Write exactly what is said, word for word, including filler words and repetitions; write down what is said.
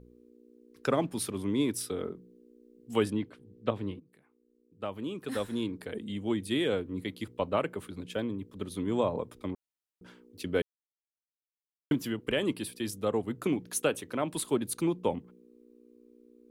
Крампус, разумеется, возник давненько. Давненько-давненько. И его идея никаких подарков изначально не подразумевала, потому что у тебя тебе пряник, если у тебя есть здоровый кнут. Кстати, Крампус ходит с кнутом.